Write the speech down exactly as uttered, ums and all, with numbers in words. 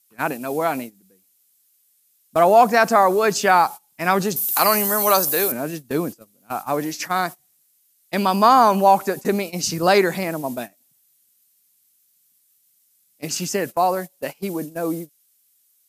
I didn't know where I needed to be. But I walked out to our wood shop, and I was just, I don't even remember what I was doing. I was just doing something. I, I was just trying. And my mom walked up to me, and she laid her hand on my back. And she said, Father, that he would know you